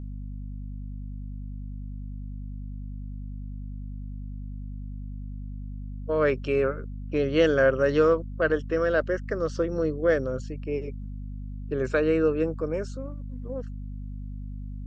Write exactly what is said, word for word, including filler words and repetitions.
Uy, qué, qué bien, la verdad. Yo para el tema de la pesca no soy muy bueno, así que que les haya ido bien con eso. Uf,